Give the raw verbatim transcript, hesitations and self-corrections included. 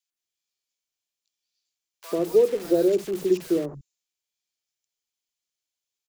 Погода в Горячем Ключе.